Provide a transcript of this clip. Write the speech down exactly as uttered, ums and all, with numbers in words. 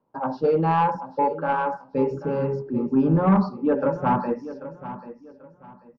ballenas, focas, peces, pingüinos y otras aves.